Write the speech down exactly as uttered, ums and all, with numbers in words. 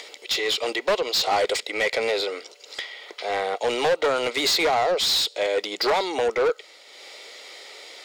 which is on the bottom side of the mechanism. Uh, on modern V C Rs, uh, the drum motor